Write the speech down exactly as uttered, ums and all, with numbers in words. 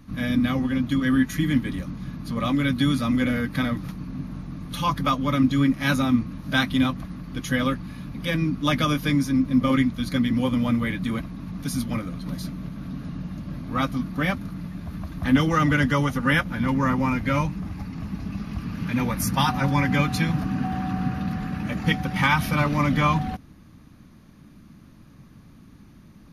and now we're going to do a retrieving video. So what I'm going to do is I'm going to kind of talk about what I'm doing as I'm backing up the trailer. Again, like other things in, in boating, there's going to be more than one way to do it. This is one of those ways. We're at the ramp. I know where I'm going to go with the ramp. I know where I want to go. I know what spot I want to go to. I picked the path that I want to go.